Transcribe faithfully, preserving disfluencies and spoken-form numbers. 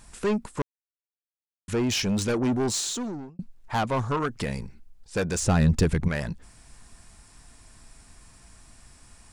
think for observations that we will soon have a hurricane, said the scientific man.